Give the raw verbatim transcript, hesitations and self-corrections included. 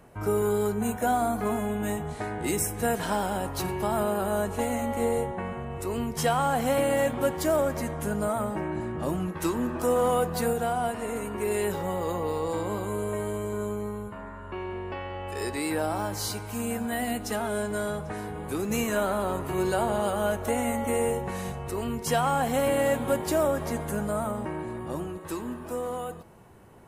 को निगाहों में इस तरह छुपा लेंगे, तुम चाहे बचो जितना हम तुमको चुरा लेंगे हो। तेरी आशिकी में जाना दुनिया भुला देंगे, तुम चाहे बचो जितना हम तुमको